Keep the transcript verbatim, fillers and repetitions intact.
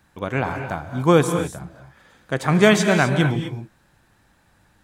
결과를 낳았다. 이거였습니다. 그러니까 장재현 씨가 남긴 문,